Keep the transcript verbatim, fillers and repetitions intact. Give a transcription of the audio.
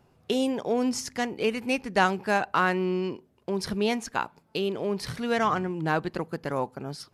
En ons kan, het dit net te danke aan ons gemeenskap en ons glo daaraan om nou betrokke te raak in ons